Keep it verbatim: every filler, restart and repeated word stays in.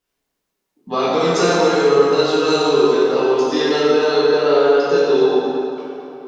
Bakoitzak bere nortasuna du eta guztien artean elkar aberasten dugu.